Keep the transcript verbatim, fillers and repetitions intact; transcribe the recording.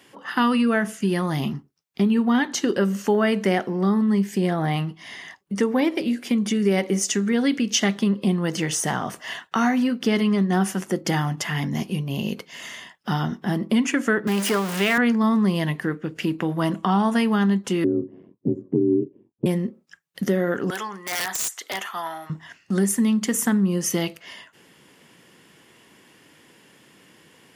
how you are feeling, and you want to avoid that lonely feeling. The way that you can do that is to really be checking in with yourself. Are you getting enough of the downtime that you need? Um, an introvert may feel very lonely in a group of people when all they want to do is be in their little nest at home, listening to some music,